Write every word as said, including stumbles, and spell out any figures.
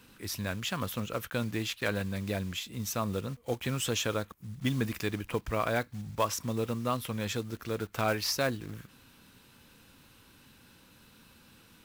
esinlenmiş ama sonuç Afrika'nın değişik yerlerinden gelmiş insanların okyanus aşarak bilmedikleri bir toprağa ayak basmalarından sonra yaşadıkları tarihsel